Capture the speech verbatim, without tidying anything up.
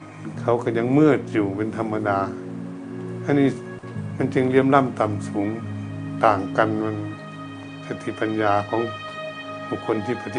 เขาก็ยังมืดอยู่เป็นธรรมดาอันนี้มันจึงเลี่ยมล่ำต่ำสูงต่างกันมันสติปัญญาของบุคคลที่ปฏิ